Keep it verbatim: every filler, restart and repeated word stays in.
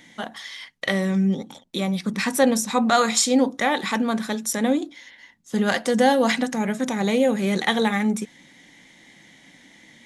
أم، يعني كنت حاسة ان الصحاب بقى وحشين وبتاع لحد ما دخلت ثانوي. في الوقت ده واحدة اتعرفت عليا وهي الأغلى عندي.